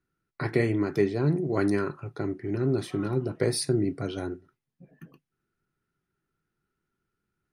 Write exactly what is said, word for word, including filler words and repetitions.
Aquell mateix any guanyà el Campionat nacional de pes semipesant.